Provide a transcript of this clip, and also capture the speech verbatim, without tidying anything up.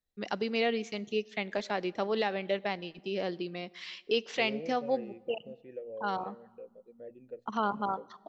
मैं- अभी मेरा रिसेंटली एक फ्रेंड का शादी था, वो लैवेंडर पहनी थी हल्दी में। एक फ्रेंड ओ था वो भाई, बुके। कितना सही लगा होगा हाँ लेवेंडर, मैं तो इमेजिन कर सकता हाँ हूँ हाँ। मतलब।